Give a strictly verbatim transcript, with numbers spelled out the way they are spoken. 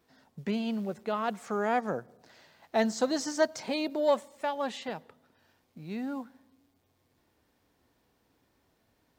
being with God forever. And so this is a table of fellowship. You